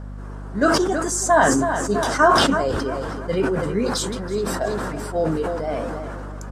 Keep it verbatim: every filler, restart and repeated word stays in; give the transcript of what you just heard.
Looking at the sun, he calculated that it would reach Tarifa before midday.